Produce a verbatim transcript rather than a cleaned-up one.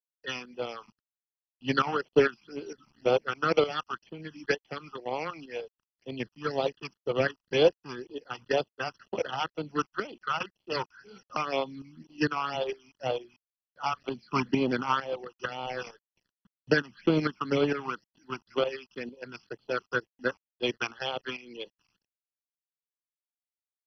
And, um, you know, if there's uh, another opportunity that comes along you, and you feel like it's the right fit, I guess that's what happened with Drake, right? So, um, you know, I, I obviously being an Iowa guy, I've been extremely familiar with, with Drake and, and the success that, that they've been having. And